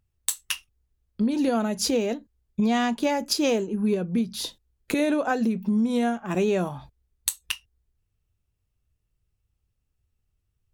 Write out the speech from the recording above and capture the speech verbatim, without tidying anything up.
Million acel nyang ki acel i wi abic kelo alip mia aryo.